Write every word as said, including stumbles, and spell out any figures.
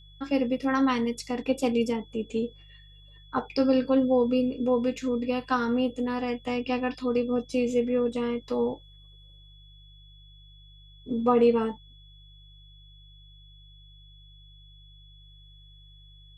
फिर भी थोड़ा मैनेज करके चली जाती थी। अब तो बिल्कुल वो भी वो भी छूट गया। काम ही इतना रहता है कि अगर थोड़ी बहुत चीजें भी हो जाए तो बड़ी बात।